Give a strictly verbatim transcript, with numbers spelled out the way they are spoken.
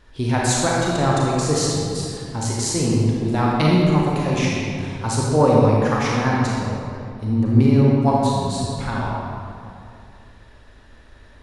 He had swept it out of existence, as it seemed, without any provocation, as a boy might crush an ant in the mere wantonness of power.